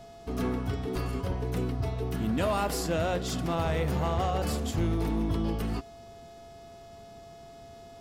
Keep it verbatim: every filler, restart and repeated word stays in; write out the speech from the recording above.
You know I've searched my heart true.